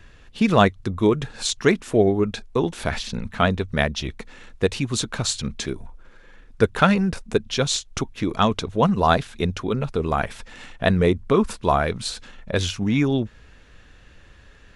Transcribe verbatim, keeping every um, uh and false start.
He liked the good, straightforward, old-fashioned kind of magic that he was accustomed to, the kind that just took you out of one life into another life and made both lives as real